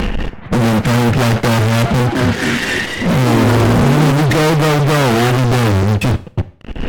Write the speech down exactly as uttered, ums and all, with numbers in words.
when things like that happen. Uh, we go, go, go every day. We just